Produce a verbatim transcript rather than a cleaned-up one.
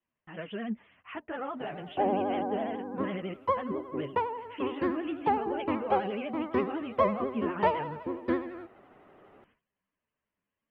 علشان حتى رابع من شهر آذار مارس المقبل في جواله فوائد على يد كبار طلاب العالم.